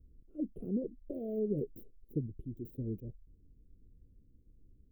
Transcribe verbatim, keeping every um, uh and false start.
"I cannot bear it," said the pewter soldier.